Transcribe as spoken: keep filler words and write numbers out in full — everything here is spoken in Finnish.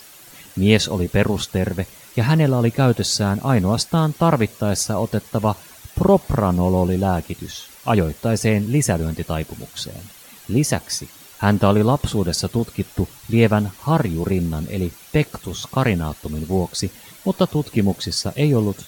Mies oli perusterve ja hänellä oli käytössään ainoastaan tarvittaessa otettava propranololilääkitys ajoittaiseen lisälyöntitaipumukseen. Lisäksi häntä oli lapsuudessa tutkittu lievän harjurinnan eli pectus carinatumin vuoksi, mutta tutkimuksissa ei ollut